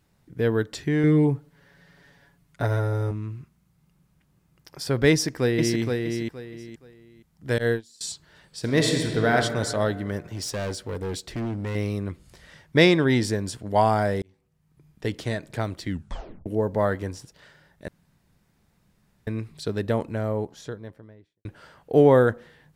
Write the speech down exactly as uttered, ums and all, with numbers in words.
there were two. Um, so basically, basically, basically, there's some issues with the rationalist argument, he says, where there's two main main reasons why they can't come to war bargains. And so they don't know certain information, or